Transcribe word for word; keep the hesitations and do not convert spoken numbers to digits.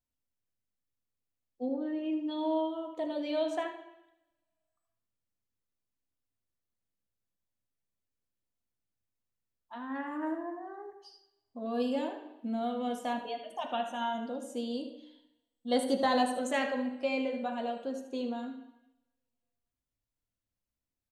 Uy, no, tan odiosa. Ah, oiga, no, o sea, bien está pasando, sí. Les quita las, o sea, como que les baja la autoestima.